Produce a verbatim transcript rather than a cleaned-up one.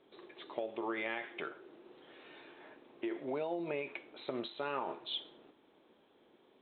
It's called the reactor. It will make some sounds.